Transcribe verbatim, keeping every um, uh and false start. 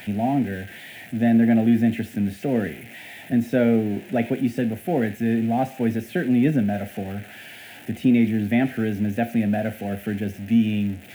longer, then they're going to lose interest in the story. And so, like what you said before, it's in Lost Boys, it certainly is a metaphor. The teenager's vampirism is definitely a metaphor for just being